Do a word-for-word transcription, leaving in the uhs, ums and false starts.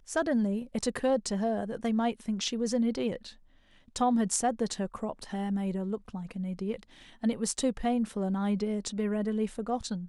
Suddenly, it occurred to her that they might think she was an idiot. Tom had said that her cropped hair made her look like an idiot, and it was too painful an idea to be readily forgotten.